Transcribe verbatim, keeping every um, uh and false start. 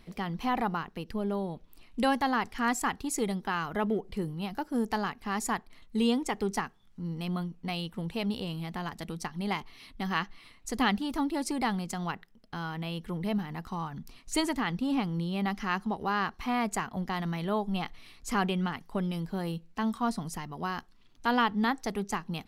การแพร่ระบาดไปทั่วโลกโดยตลาดค้าสัตว์ที่สื่อดังกล่าวระบุถึงเนี่ยก็คือตลาดค้าสัตว์เลี้ยงจตุจักรในเมืองในกรุงเทพนี่เองนะตลาดจตุจักรนี่แหละนะคะสถานที่ท่องเที่ยวชื่อดังในจังหวัดในกรุงเทพมหานครซึ่งสถานที่แห่งนี้นะคะเขาบอกว่าแพทย์จากองค์การอนามัยโลกเนี่ยชาวเดนมาร์กคนหนึ่งเคยตั้งข้อสงสัยบอกว่าตลาดนัดจตุจักรเนี่ย